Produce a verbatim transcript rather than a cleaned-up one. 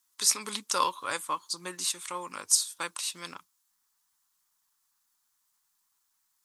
bisschen beliebter auch einfach, so männliche Frauen als weibliche Männer.